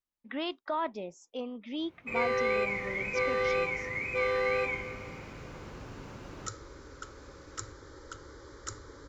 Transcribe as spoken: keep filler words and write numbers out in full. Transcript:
Great goddess in Greek multilingual inscriptions.